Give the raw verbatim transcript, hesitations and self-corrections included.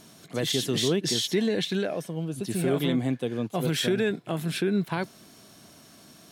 weil es hier so ruhig ist. Stille, Stille außenrum. Wir sitzen die Vögel hier auf, im Hintergrund. Auf einem schönen, auf einem schönen Park.